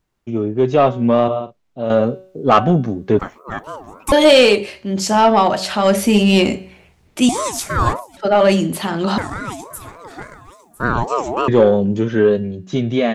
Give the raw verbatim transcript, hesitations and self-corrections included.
有一个叫什么呃拉布布，对吧？对，你知道吗？我超幸运，第一次抽到了隐藏款。那种就是你进店。